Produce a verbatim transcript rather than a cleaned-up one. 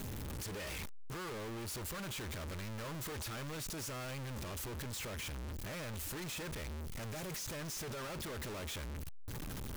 today. Burrow is a furniture company known for timeless design and thoughtful construction, and free shipping, and that extends to their outdoor collection.